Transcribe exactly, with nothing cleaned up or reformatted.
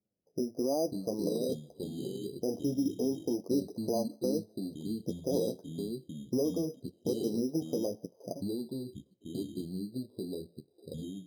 is derived from Merit, and to the ancient Greek philosophers, the Stoics, logos was the reason for life itself.